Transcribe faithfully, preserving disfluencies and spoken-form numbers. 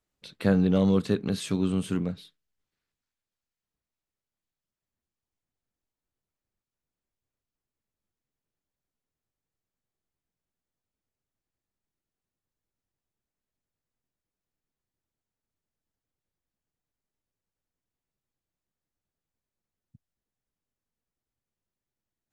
Kendini amorti etmesi çok uzun sürmez.